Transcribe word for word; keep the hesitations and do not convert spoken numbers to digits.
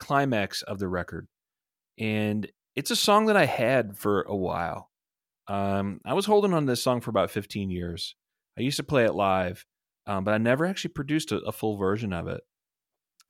climax of the record. And it's a song that I had for a while. Um, I was holding on to this song for about fifteen years. I used to play it live, um, but I never actually produced a, a full version of it.